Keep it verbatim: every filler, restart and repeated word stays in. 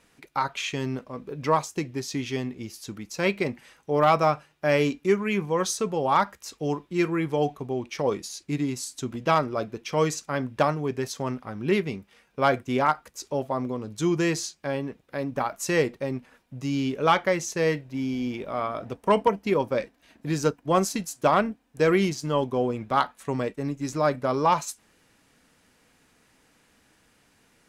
action, a drastic decision is to be taken, or rather a irreversible act or irrevocable choice. It is to be done, like the choice, I'm done with this one, I'm leaving, like the act of I'm gonna do this and and that's it. And the like I said, the uh, the property of it, it is that once it's done, there is no going back from it, and it is like the last